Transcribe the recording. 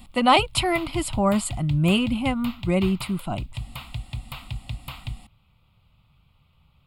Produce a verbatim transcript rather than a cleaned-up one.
The knight turned his horse and made him ready to fight.